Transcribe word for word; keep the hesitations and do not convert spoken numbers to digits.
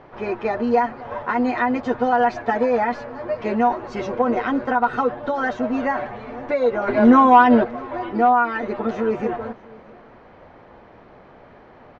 que, que había, han, han hecho todas las tareas que no, se supone, han trabajado toda su vida, pero no han, no han, ¿cómo se suele decir?